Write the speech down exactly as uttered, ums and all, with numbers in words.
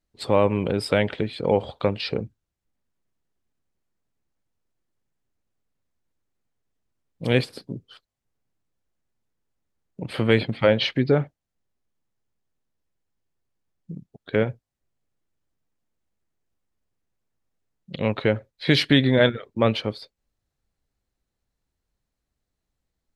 zu haben, ist eigentlich auch ganz schön. Echt? Und für welchen Verein spielt er? Okay. Okay. Vier Spiele gegen eine Mannschaft.